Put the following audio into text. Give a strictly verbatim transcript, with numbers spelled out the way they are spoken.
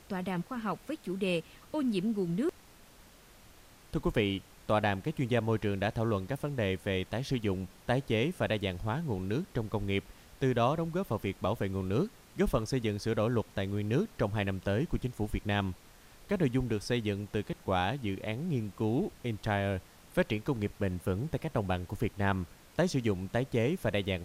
tọa đàm khoa học với chủ đề ô nhiễm nguồn nước. Thưa quý vị, tọa đàm các chuyên gia môi trường đã thảo luận các vấn đề về tái sử dụng, tái chế và đa dạng hóa nguồn nước trong công nghiệp, từ đó đóng góp vào việc bảo vệ nguồn nước, góp phần xây dựng sửa đổi luật tài nguyên nước trong hai năm tới của chính phủ Việt Nam. Các nội dung được xây dựng từ kết quả dự án nghiên cứu Entire, phát triển công nghiệp bền vững tại các đồng bằng của Việt Nam, tái sử dụng, tái chế và đa dạng